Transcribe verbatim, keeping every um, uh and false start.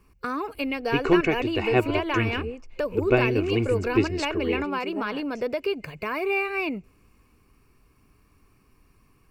He contracted the habit of drinking, the bane of Lincoln's business career.